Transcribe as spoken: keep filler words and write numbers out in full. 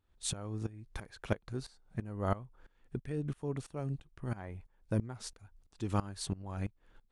So the tax collectors, in a row, appeared before the throne to pray their master to devise some way